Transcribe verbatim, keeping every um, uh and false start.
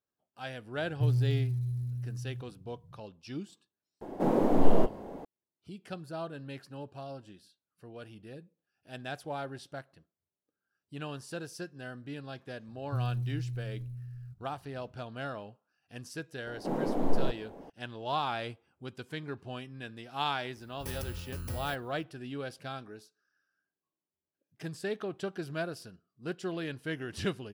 I have read Jose Canseco's book called Juiced. Um, he comes out and makes no apologies for what he did, and that's why I respect him. You know, instead of sitting there and being like that moron douchebag, Rafael Palmeiro, and sit there, as Chris will tell you, and lie with the finger pointing and the eyes and all the other shit, and lie right to the U S Congress. Canseco took his medicine, literally and figuratively.